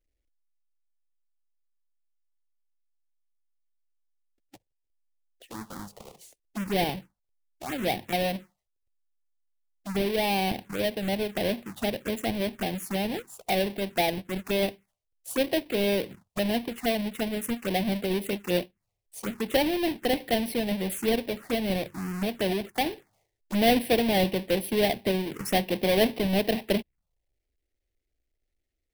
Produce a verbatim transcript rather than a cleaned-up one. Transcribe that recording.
Muy bien, muy bien, a ver, voy a, voy a tener para escuchar esas dos canciones, a ver qué tal, porque siento que, bueno, he escuchado muchas veces que la gente dice que si escuchas unas tres canciones de cierto género y no te gustan, no hay forma de que te siga, te, o sea, que te ves con otras tres